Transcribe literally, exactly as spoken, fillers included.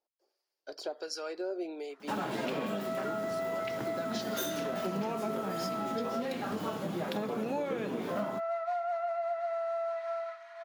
A trapezoidal may be reduction.